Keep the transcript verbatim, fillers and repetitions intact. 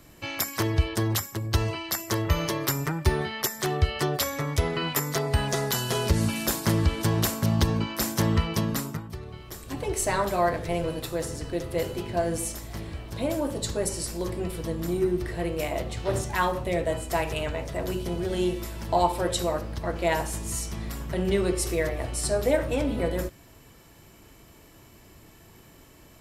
Sound art and painting with a twist is a good fit because painting with a twist is looking for the new cutting edge, what's out there that's dynamic, that we can really offer to our, our guests a new experience. So they're in here, they're